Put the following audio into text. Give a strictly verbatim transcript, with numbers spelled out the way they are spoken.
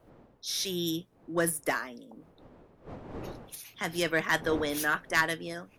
she was dying. Have you ever had the wind knocked out of you?